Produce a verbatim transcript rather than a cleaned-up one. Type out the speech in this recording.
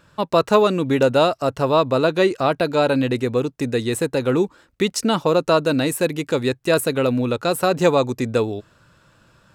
ತಮ್ಮ ಪಥವನ್ನು ಬಿಡದ ಅಥವಾ ಬಲಗೈ ಆಟಗಾರನೆಡೆಗೆ ಬರುತ್ತಿದ್ದ ಎಸೆತಗಳು ಪಿಚ್ನ ಹೊರತಾದ ನೈಸರ್ಗಿಕ ವ್ಯತ್ಯಾಸಗಳ ಮೂಲಕ ಸಾಧ್ಯವಾಗುತ್ತಿದ್ದವು.